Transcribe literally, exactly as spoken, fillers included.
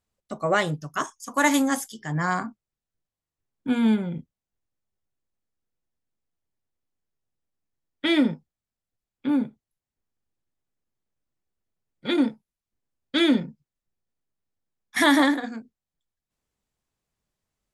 とかワインとか、そこら辺が好きかな。うん。うん。うん。うん。うん。